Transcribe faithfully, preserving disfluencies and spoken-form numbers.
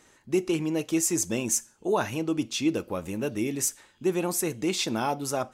determina que esses bens, ou a renda obtida com a venda deles, deverão ser destinados a